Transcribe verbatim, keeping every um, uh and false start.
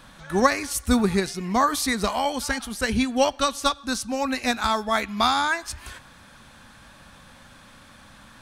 Grace through his mercy, as the old saints would say, he woke us up this morning in our right minds.